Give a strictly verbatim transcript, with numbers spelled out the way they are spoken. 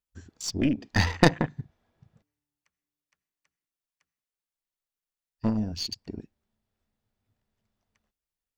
Sweet. Yeah, let's just do it.